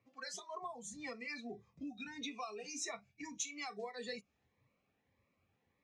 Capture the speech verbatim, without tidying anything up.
por essa normalzinha mesmo, o grande Valência, e o time agora já